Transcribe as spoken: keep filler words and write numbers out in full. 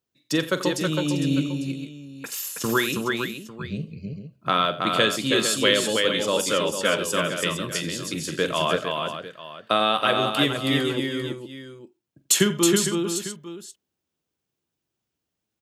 Difficulty, difficulty three, three, three. Uh, because uh, he is swayable, but he's also he's got his own opinions. He's, he's a bit odd. odd. Uh, I will give, uh, I will you, give you two boosts. Two boosts.